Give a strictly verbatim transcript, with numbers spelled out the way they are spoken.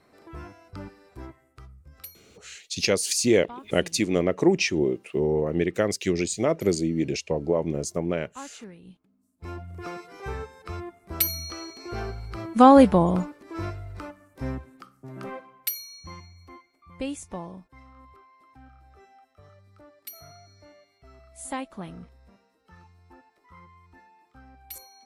Сейчас все активно накручивают. О, Американские уже сенаторы заявили, что главная, основная... Volleyball. Baseball. Cycling.